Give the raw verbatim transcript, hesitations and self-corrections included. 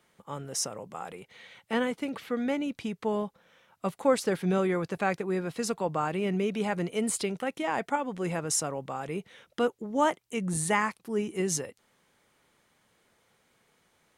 on the subtle body. And I think for many people, of course, they're familiar with the fact that we have a physical body and maybe have an instinct like, yeah, I probably have a subtle body. But what exactly is it?